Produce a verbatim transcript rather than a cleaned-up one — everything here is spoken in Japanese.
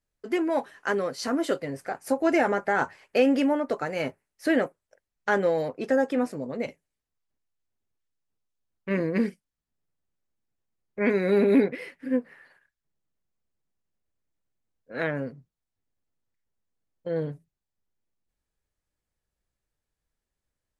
でも、あの、社務所っていうんですか、そこではまた縁起物とかね、そういうの、あの、いただきますものね。うんうん。うんうんうん。うん。うん。